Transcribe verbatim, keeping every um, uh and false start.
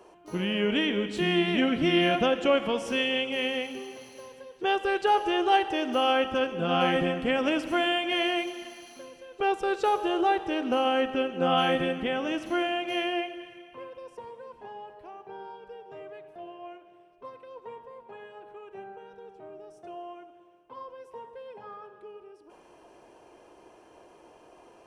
You hear the joyful singing, message of delight, delight, the nightingale is bringing. Message of delight, delight, the nightingale is bringing. Hear the song of love come out in lyric form, like a whippoorwill who did weather through the storm. Always look beyond good is well.